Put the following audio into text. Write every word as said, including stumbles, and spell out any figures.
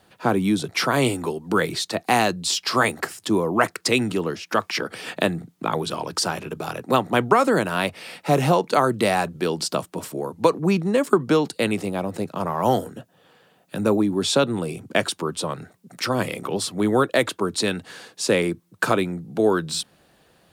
how to use a triangle brace to add strength to a rectangular structure, and I was all excited about it. Well, my brother and I had helped our dad build stuff before, but we'd never built anything, I don't think, on our own. And though we were suddenly experts on triangles, we weren't experts in, say, cutting boards